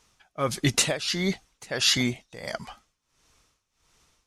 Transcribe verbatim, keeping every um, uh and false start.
of Iteshi Teshi Dam.